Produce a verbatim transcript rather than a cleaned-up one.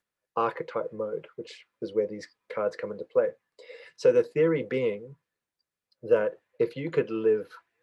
archetype mode, which is where these cards come into play. So the theory being that if you could live